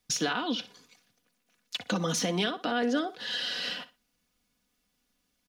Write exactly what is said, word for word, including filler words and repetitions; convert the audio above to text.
large, comme enseignant, par exemple.